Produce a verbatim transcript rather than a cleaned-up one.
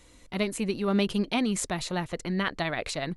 I don't see that you are making any special effort in that direction.